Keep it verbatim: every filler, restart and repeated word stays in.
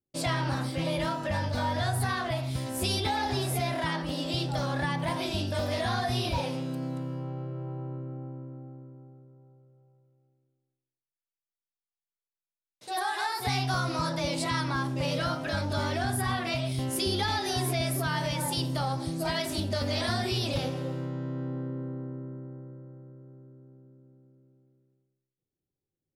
Llama, pero pronto lo sabré. Si lo dice rapidito, rap, rapidito te lo diré. Yo no sé cómo te llamas, pero pronto lo sabré. Si lo dices suavecito, suavecito te lo diré.